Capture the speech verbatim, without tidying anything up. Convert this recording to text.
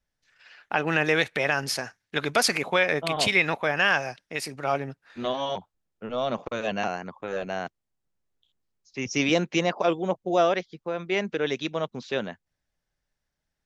alguna leve esperanza. Lo que pasa es que, juega, que No, Chile no juega nada, es el problema. no, no, no juega nada, no juega nada. Sí, si bien tiene ju- algunos jugadores que juegan bien, pero el equipo no funciona.